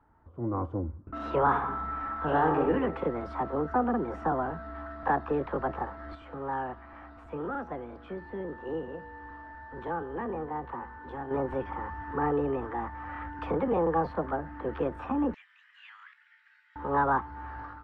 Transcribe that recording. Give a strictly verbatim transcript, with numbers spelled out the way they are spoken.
송나송 시와 랑기를 트베 자동사만 메사와 다티 토바타 슐라 싱마사베 주순디 존 나멘가타 존 멘지카 마미멘가 텐드멘가 소바 두게 체미 나와